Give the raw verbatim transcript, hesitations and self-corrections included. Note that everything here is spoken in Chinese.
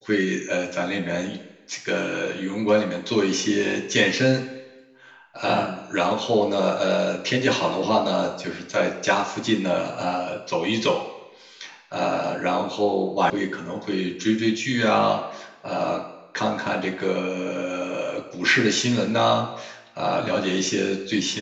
会呃在里面这个游泳馆里面做一些健身，呃，然后呢，呃，天气好的话呢，就是在家附近呢，呃，走一走，呃，然后晚会可能会追追剧啊，呃，看看这个股市的新闻呐，啊、呃，了解一些最新。